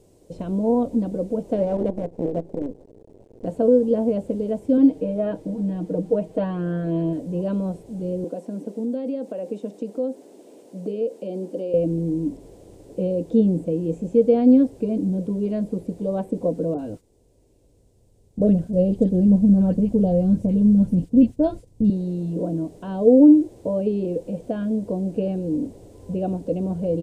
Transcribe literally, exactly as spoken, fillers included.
llamó una propuesta de aulas de aceleración. Las aulas de aceleración era una propuesta, digamos, de educación secundaria para aquellos chicos de entre eh, quince y diecisiete años que no tuvieran su ciclo básico aprobado. Bueno, de hecho tuvimos una matrícula de once alumnos inscritos y bueno, aún hoy están con que, digamos, tenemos el